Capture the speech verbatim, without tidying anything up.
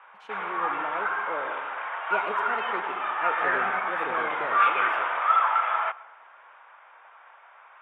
Watching you in life, or yeah, it's kind of creepy. I, I don't have to live in